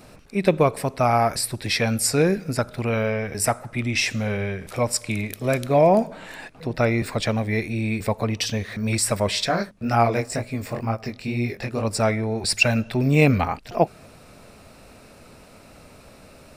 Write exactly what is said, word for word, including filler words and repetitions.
I to była kwota sto tysięcy, za które zakupiliśmy klocki Lego tutaj w Chocianowie i w okolicznych miejscowościach. Na lekcjach informatyki tego rodzaju sprzętu nie ma.